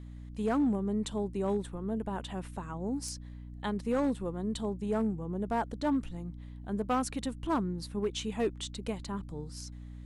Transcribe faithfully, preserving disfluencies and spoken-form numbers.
The young woman told the old woman about her fowls, and the old woman told the young woman about the dumpling and the basket of plums for which she hoped to get apples.